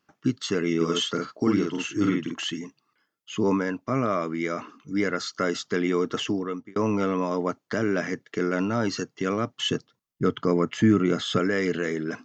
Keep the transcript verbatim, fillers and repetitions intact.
pizzerioista kuljetusyrityksiin. Suomeen palaavia vierastaistelijoita suurempi ongelma ovat tällä hetkellä naiset ja lapset, jotka ovat Syyriassa leireillä.